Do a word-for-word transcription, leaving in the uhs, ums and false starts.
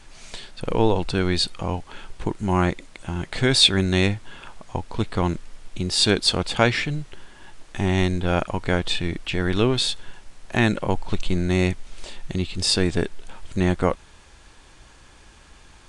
So all I'll do is I'll put my uh, cursor in there, I'll click on Insert Citation, and uh, I'll go to Jerry Lewis, and I'll click in there, and you can see that I've now got